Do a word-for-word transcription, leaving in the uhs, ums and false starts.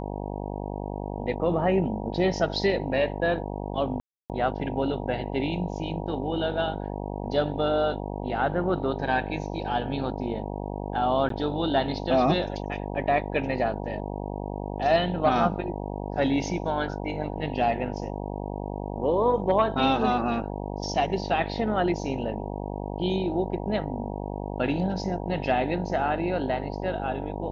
देखो भाई, मुझे सबसे बेहतर और या फिर बोलो बेहतरीन सीन तो वो लगा जब अ, याद है वो दोथराकिस की आर्मी होती है और जो वो लैनिस्टर्स हाँ पे अटैक करने जाते हैं एंड वहां हाँ पे खलीसी पहुंचती है अपने ड्रैगन से। वो बहुत ही हाँ हाँ मुझे हाँ सेटिस्फैक्शन वाली सीन लगी कि वो कितने बढ़िया से अपने ड्रैगन से आ रही है और लैनिस्टर आर्मी को